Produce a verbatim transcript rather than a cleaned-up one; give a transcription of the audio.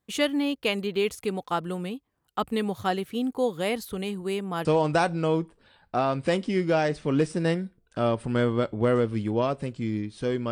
Sir ने candidates के मुकाबलों में अपने मुखालिफिन को गैर सुने हुए मार So on that note, um, thank you guys for listening uh, from wherever, wherever you are. Thank you so much.